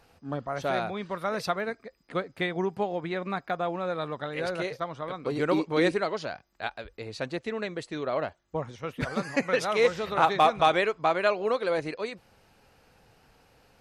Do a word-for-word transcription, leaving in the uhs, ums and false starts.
Me parece o sea, muy importante saber qué, qué grupo gobierna cada una de las localidades es que, de las que estamos hablando. Oye, yo no, y, voy a decir una cosa. Sánchez tiene una investidura ahora. Por eso estoy hablando. Hombre, es claro, que por eso te lo estoy va, va, a haber, va a haber alguno que le va a decir, oye,